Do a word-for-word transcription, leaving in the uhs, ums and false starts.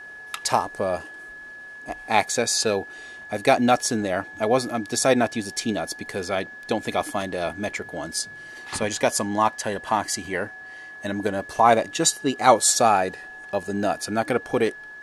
top uh, access. So I've got nuts in there. I wasn't. I'm decided not to use the T-nuts because I don't think I'll find uh, metric ones. So I just got some Loctite epoxy here, and I'm going to apply that just to the outside of the nuts. I'm not going to put it